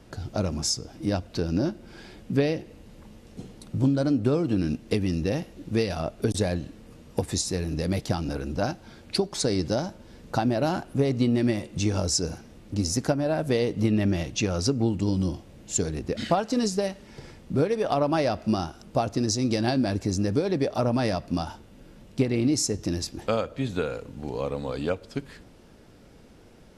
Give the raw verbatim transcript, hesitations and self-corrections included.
araması yaptığını ve bunların dördünün evinde veya özel ofislerinde, mekanlarında çok sayıda kamera ve dinleme cihazı, gizli kamera ve dinleme cihazı bulduğunu söyledi. Partinizde böyle bir arama yapma, partinizin genel merkezinde böyle bir arama yapma gereğini hissettiniz mi? Evet, biz de bu aramayı yaptık.